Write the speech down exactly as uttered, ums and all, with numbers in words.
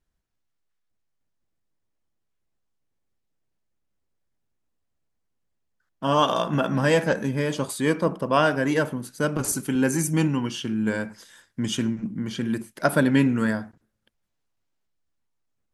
اه ما ما هي هي شخصيتها بطبعها جريئة في المسلسلات، بس في اللذيذ منه، مش ال مش ال مش اللي تتقفل منه يعني.